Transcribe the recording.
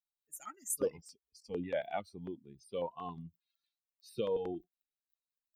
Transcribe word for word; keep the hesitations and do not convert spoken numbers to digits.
It's honestly. So, so yeah, absolutely. So um, so